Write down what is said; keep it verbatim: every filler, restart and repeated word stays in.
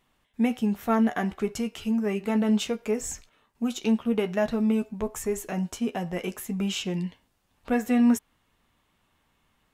making fun and critiquing the Ugandan showcase, which included Latto milk boxes and tea at the exhibition. President Museveni